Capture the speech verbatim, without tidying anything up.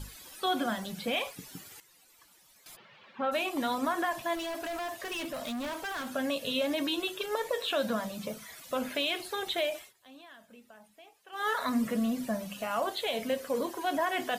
શોધવાની છે। હવે નવમા દાખલાની આપણે વાત કરીએ તો અહીંયા પણ આપણને એ અને બી ની કિંમત જ શોધવાની છે, પણ ફેર શું છે, અહીંયા આપણી પાસે ત્રણ અંકની સંખ્યાઓ છે એટલે થોડુંક વધારે